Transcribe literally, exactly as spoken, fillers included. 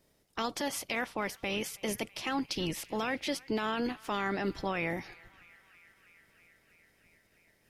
Altus Air Force Base is the county's largest non-farm employer.